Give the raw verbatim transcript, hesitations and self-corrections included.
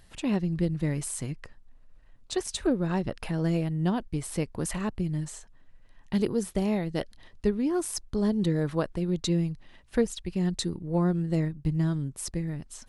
after having been very sick. Just to arrive at Calais and not be sick was happiness, and it was there that the real splendor of what they were doing first began to warm their benumbed spirits.